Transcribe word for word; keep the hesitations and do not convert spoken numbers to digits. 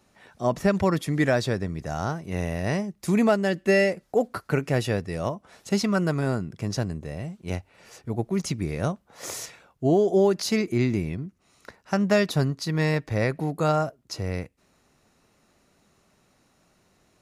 업템포로 준비를 하셔야 됩니다. 예. 둘이 만날 때 꼭 그렇게 하셔야 돼요. 셋이 만나면 괜찮은데. 예. 요거 꿀팁이에요. 오오칠일 님. 한 달 전쯤에 배구가 제